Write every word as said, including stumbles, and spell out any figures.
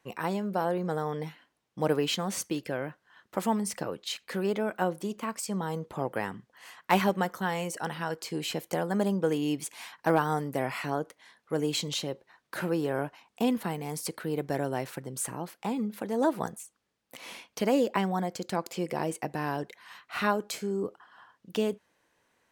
I am Valerie Malone, motivational speaker, performance coach, creator of Detox Your Mind program. I help my clients on how to shift their limiting beliefs around their health, relationship, career, and finance to create a better life for themselves and for their loved ones. Today, I wanted to talk to you guys about how to get